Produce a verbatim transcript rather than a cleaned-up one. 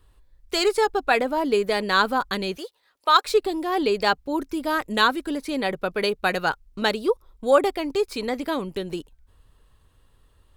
తెరచాప పడవ లేదా నావ అనేది పాక్షికంగా లేదా పూర్తిగా నావికులచే నడపబడే పడవ మరియు ఓడ కంటే చిన్నదిగా ఉంటుంది.